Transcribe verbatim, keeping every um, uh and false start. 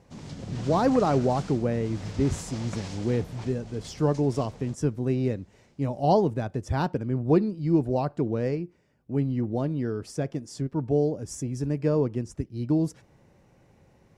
Why would I walk away this season with the, the struggles offensively and, you know, all of that that's happened? I mean, wouldn't you have walked away when you won your second Super Bowl a season ago against the Eagles?